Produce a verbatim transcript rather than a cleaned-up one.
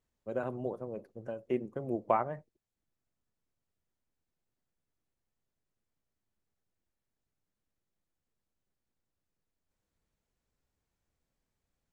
người ta hâm mộ xong rồi người ta tin một cách mù quáng ấy.